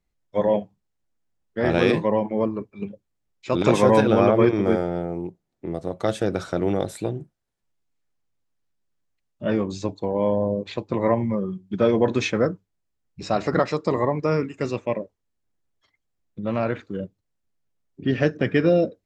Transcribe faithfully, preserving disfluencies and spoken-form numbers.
غرام. جاي على بقول ايه؟ الغرام ولا ولا- شط لا، شاطئ الغرام ولا بيض الغرام بيض. آه، ما توقعش هيدخلونا اصلا. ايوه بالظبط، هو شط الغرام بدايه برضه الشباب. بس على فكره شط الغرام ده ليه كذا فرع اللي انا عرفته يعني. في حته كده